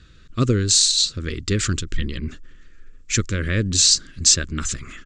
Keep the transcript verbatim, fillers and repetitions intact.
Others, of a different opinion, shook their heads and said nothing.